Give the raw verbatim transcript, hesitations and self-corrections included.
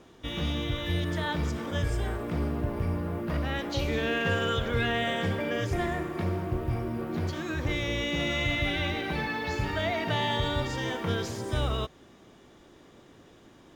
Treetops glisten and children listen to hear sleigh bells in the snow.